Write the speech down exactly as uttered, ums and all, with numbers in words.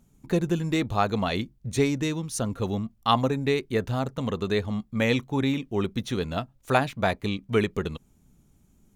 കരുതലിന്റെ ഭാഗമായി ജയ്ദേവും സംഘവും അമറിന്റെ യഥാർത്ഥ മൃതദേഹം മേൽക്കൂരയിൽ ഒളിപ്പിച്ചുവെന്ന് ഫ്ലാഷ്ബാക്കിൽ വെളിപ്പെടുന്നു.